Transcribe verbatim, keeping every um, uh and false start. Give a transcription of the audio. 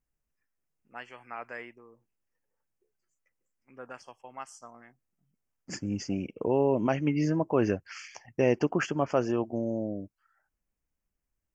na jornada aí do, da, da sua formação, né? Sim, sim. Ô, mas me diz uma coisa, é, tu costuma fazer algum,